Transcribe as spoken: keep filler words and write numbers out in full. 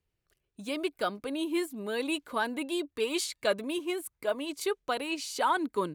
ییٚمہ کمپنی ہنٛز مٲلی خواندگی پیش قدمی ہنٛز کمی چھ پریشان کن۔